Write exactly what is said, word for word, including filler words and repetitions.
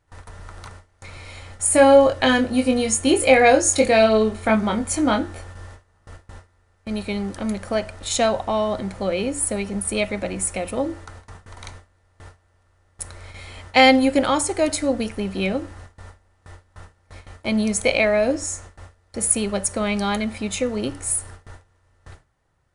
So um, you can use these arrows to go from month to month. And you can, I'm going to click show all employees so we can see everybody's schedule. And you can also go to a weekly view and use the arrows to see what's going on in future weeks.